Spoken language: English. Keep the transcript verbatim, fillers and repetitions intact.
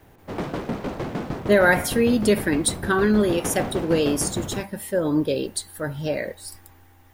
There are three different commonly accepted ways to check a film gate for hairs.